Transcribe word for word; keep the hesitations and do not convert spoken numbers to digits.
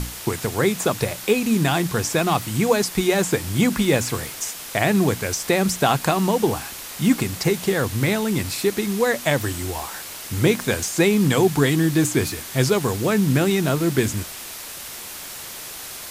with the rates up to eighty-nine percent off U S P S and U P S rates. And with the Stamps dot com mobile app, you can take care of mailing and shipping wherever you are. Make the same no-brainer decision as over one million other businesses.